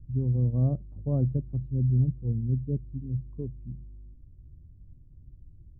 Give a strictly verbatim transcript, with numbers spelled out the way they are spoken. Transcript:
durera trois à quatre centimètres de long pour une médiatinoscopie.